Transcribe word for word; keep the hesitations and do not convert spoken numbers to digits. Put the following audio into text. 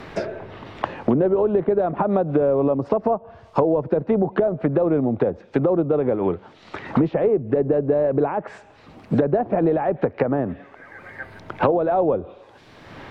والنبي يقول لي كده يا محمد ولا مصطفى، هو في ترتيبه كام في الدوري الممتاز، في الدوري الدرجه الاولى؟ مش عيب، ده ده ده بالعكس، ده دافع للاعيبتك كمان. هو الاول